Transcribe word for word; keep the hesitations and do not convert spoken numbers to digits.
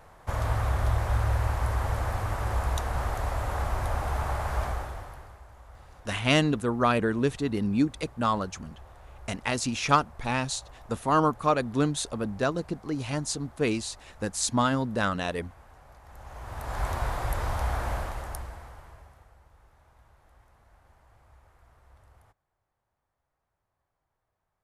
The hand of the rider lifted in mute acknowledgement, and as he shot past, the farmer caught a glimpse of a delicately handsome face that smiled down at him.